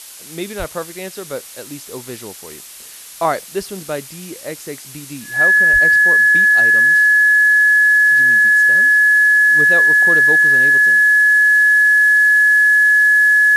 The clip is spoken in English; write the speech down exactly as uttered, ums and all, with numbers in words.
maybe not a perfect answer, but at least a visual for you. Alright, this one's by D X X B D. How can I export beat items, did you mean beat stems, without recorded vocals in Ableton?